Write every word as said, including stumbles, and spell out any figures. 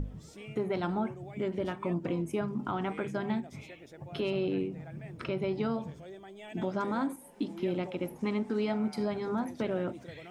desde el amor, desde la comprensión a una persona que, qué sé yo, vos amás y que la querés tener en tu vida muchos años más, pero